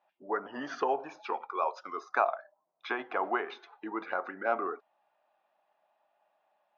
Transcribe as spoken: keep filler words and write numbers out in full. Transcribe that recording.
When he saw the storm clouds in the sky, Jacob wished he would have remembered.